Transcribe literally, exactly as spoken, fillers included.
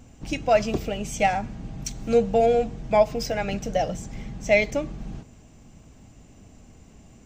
que pode influenciar no bom ou mau funcionamento delas, certo?